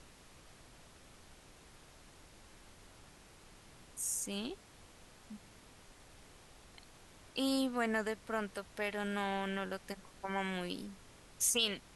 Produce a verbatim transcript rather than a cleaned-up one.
Sí. Y bueno, de pronto, pero no, no lo tengo como muy... Sí,